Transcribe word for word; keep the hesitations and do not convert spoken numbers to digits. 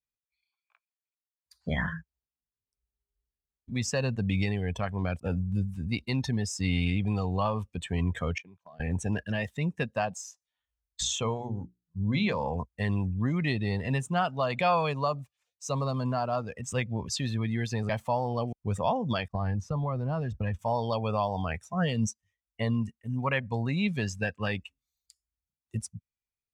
Yeah. We said at the beginning, we were talking about the, the, the intimacy, even the love between coach and clients. And, and I think that that's so real and rooted in, and it's not like, oh, I love some of them and not others. It's like, what, Susie, what you were saying is like, I fall in love with all of my clients, some more than others, but I fall in love with all of my clients. And, and what I believe is that like, it's